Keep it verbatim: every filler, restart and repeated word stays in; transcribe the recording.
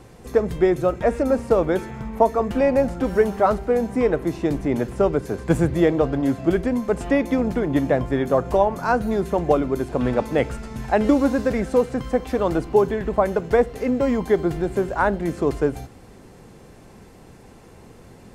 systems based on S M S service for complainants to bring transparency and efficiency in its services. This is the end of the news bulletin, but stay tuned to Indian Times Daily dot com as news from Bollywood is coming up next. And do visit the resources section on this portal to find the best Indo-U K businesses and resources